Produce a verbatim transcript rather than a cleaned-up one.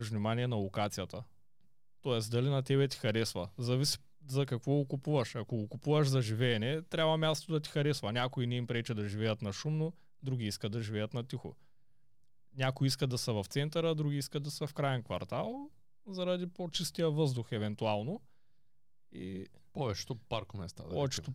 внимание на локацията. Тоест, дали на тебе ти харесва. Зависи за какво го купуваш. Ако го купуваш за живеене, трябва място да ти харесва. Някои не им пречи да живеят на шумно, други искат да живеят на тихо. Някои искат да са в центъра, други искат да са в крайен квартал, заради по-чистия въздух евентуално. И повечето паркоместа. Да повечето